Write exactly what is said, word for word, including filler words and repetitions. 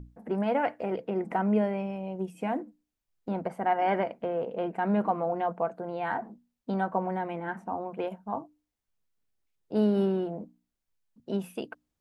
primero el, el cambio de visión y empezar a ver eh, el cambio como una oportunidad y no como una amenaza o un riesgo. Y, y sí,